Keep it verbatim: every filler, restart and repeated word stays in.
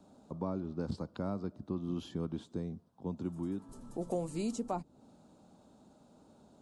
Trabalhos desta casa que todos os senhores têm contribuído. O convite para